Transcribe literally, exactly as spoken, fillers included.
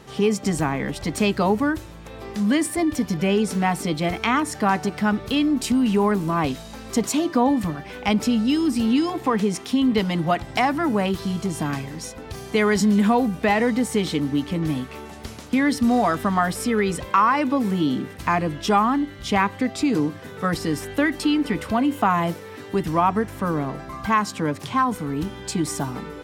his desires to take over? Listen to today's message and ask God to come into your life, to take over, and to use you for his kingdom in whatever way he desires. There is no better decision we can make. Here's more from our series, I Believe, out of John chapter two, verses thirteen through twenty-five, with Robert Furrow, pastor of Calvary, Tucson.